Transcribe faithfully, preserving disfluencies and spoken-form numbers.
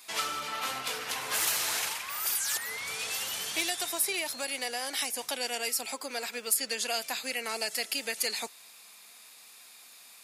إلى تفاصيل أخبارنا الآن، حيث قرر رئيس الحكومة الحبيب الصيد إجراء تحوير على تركيبة الحكومة